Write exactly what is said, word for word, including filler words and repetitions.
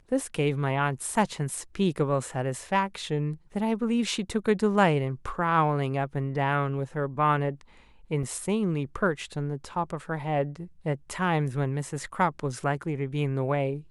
This gave my aunt such unspeakable satisfaction that I believe she took a delight in prowling up and down with her bonnet insanely perched on the top of her head at times when Missus Krupp was likely to be in the way.